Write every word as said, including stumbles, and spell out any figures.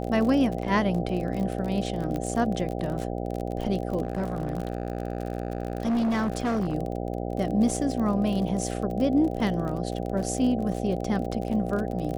By way of adding to your information on the subject of petticoat government, I may now tell you that Missus Romaine has forbidden Penrose to proceed with the attempt to convert me,